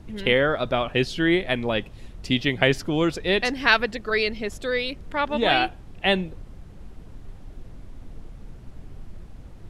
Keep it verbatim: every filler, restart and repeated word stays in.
mm-hmm. care about history and like teaching high schoolers it. And have a degree in history, probably. Yeah, and